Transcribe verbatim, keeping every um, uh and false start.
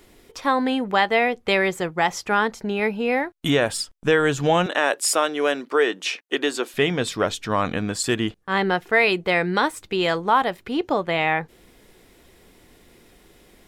Tell me whether there is a restaurant near here? Yes, there is one at San Yuan Bridge. It is a famous restaurant in the city. I'm afraid there must be a lot of people there.